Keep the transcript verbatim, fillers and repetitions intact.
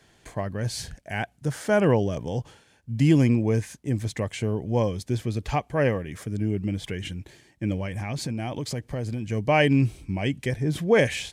progress at the federal level dealing with infrastructure woes. This was a top priority for the new administration in the White House, and now it looks like President Joe Biden might get his wish.